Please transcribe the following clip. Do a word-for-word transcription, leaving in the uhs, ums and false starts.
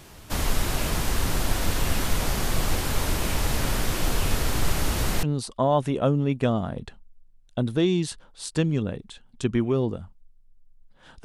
Are the only guide, and these stimulate to bewilder.